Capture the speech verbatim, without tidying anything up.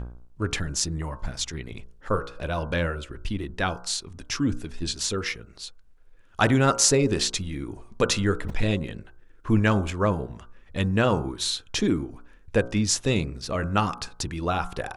returned Signor Pastrini, hurt at Albert's repeated doubts of the truth of his assertions. "I do not say this to you, but to your companion, who knows Rome, and knows, too, that these things are not to be laughed at.